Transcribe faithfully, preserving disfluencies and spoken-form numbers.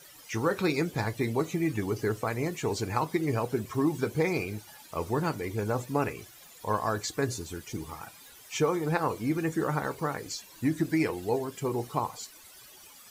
directly impacting what can you do with their financials and how can you help improve the pain of we're not making enough money or our expenses are too high. Showing them how, even if you're a higher price, you could be a lower total cost.